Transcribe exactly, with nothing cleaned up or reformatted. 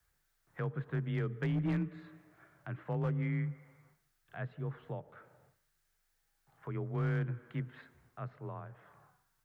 Help us to be obedient and follow you as your flock. For your word gives us life.